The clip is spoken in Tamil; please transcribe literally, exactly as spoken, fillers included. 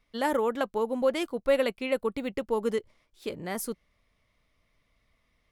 எல்லாம் ரோட்ல போகும்போதே குப்பைகள கீழ கொட்டிவிட்டு போகுது. என்ன சுத்